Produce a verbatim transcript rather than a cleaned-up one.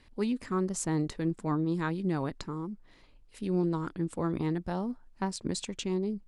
Will you condescend to inform me how you know it, Tom, if you will not inform Annabel?" asked Mister Channing.